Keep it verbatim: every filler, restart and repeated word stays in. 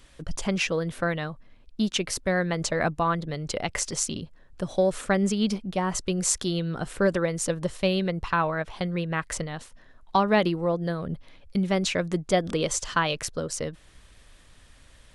the potential inferno, each experimenter a bondman to ecstasy, the whole frenzied, gasping scheme a furtherance of the fame and power of Henry Maxineff, already world-known, inventor of the deadliest high explosive.